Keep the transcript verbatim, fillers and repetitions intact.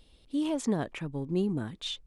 He has not troubled me much.